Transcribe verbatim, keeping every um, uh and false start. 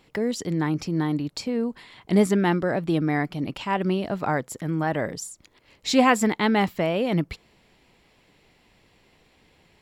in nineteen ninety-two and is a member of the American Academy of Arts and Letters. She has an M F A and a